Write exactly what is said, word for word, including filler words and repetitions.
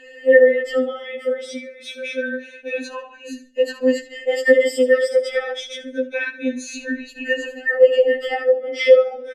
It's a line for a series for sure. And it's always, it's always as good as singers attached to the Batman series because of their making a Catwoman show.